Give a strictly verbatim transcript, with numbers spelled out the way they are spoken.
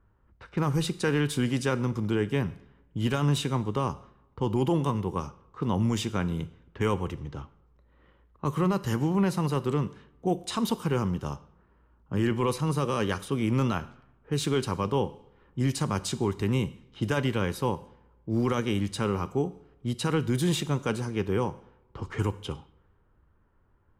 특히나 회식 자리를 즐기지 않는 분들에겐 일하는 시간보다 더 노동 강도가 큰 업무 시간이 되어버립니다. 아, 그러나 대부분의 상사들은 꼭 참석하려 합니다. 아, 일부러 상사가 약속이 있는 날 회식을 잡아도 일 차 마치고 올 테니 기다리라 해서 우울하게 일 차를 하고 이 차를 늦은 시간까지 하게 되어 더 괴롭죠.